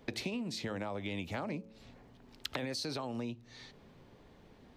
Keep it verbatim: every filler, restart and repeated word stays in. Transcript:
teens here in Allegheny County. And this is only